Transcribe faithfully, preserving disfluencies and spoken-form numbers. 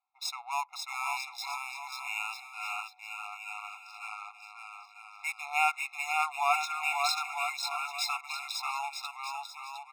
So welcome to us and need to have you there, watch our watch our watch our watch our